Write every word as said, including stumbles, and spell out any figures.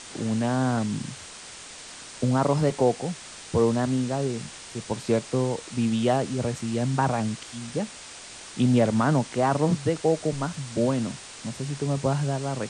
una, un arroz de coco por una amiga de, que por cierto vivía y residía en Barranquilla. Y mi hermano, qué arroz de coco más bueno. No sé si tú me puedas dar la receta.